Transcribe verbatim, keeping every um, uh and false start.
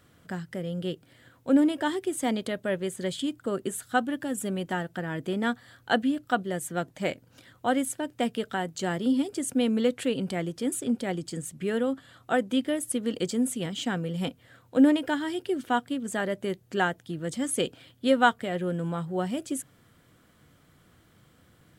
कहा करेंगे। उन्होंने कहा कि सेनेटर परवेज रशीद को इस खबर का जिम्मेदार करार देना अभी कबल अज़ वक्त है और इस वक्त तहकीकात जारी हैं जिसमें मिलिट्री इंटेलिजेंस, इंटेलिजेंस ब्यूरो और दीगर सिविल एजेंसियां शामिल हैं। उन्होंने कहा है कि वफाकी वजारत इत्तलात की वजह से ये वाक़या रोनुमा हुआ है जिस